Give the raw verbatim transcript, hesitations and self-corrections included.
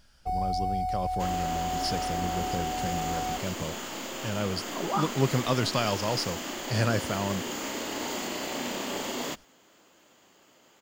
When I was living in California in ninety-six, I moved up there to train in Reiki Kempo. And I was oh, wow. l- looking at other styles also. And I found